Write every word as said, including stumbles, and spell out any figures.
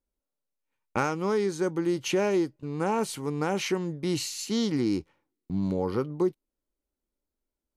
Оно изобличает нас в нашем бессилии, может быть,